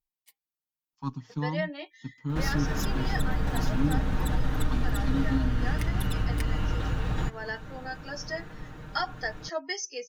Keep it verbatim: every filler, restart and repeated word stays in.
For the film, the person expected is you, but it can be. वाला corona cluster अब तक छब्बीस case